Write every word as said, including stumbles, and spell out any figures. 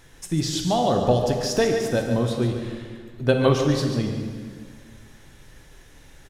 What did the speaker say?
It's these smaller Baltic states that mostly, that most recently